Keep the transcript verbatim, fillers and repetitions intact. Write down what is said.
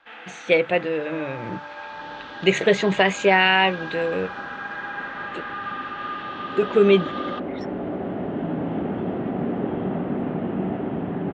S'il y avait pas de, heu, d'expression faciale ou de de de comédie.